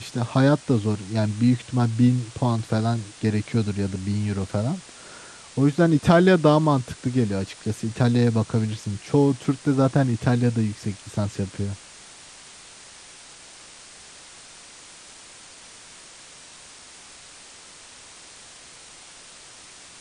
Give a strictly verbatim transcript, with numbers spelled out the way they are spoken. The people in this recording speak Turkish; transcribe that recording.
İşte hayat da zor. Yani büyük ihtimal bin pound falan gerekiyordur ya da bin euro falan. O yüzden İtalya daha mantıklı geliyor açıkçası. İtalya'ya bakabilirsin. Çoğu Türk de zaten İtalya'da yüksek lisans yapıyor.